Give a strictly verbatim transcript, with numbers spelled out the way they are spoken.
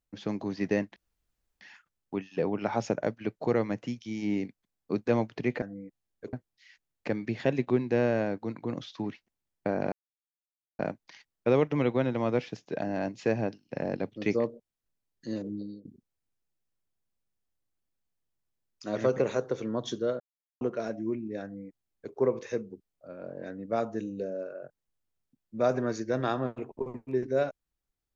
سونج وزيدان، وال- واللي حصل قبل الكرة ما تيجي قدام أبو تريكة، كان بيخلي الجون ده جون جون أسطوري. فده برضو من الأجوان اللي ما أقدرش أست- أنساها ل- لأبو تريكة. بالظبط. يعني انا يعني فاكر حتى في الماتش ده لك قاعد يقول يعني الكرة بتحبه. آه، يعني بعد ال... بعد ما زيدان عمل كل ده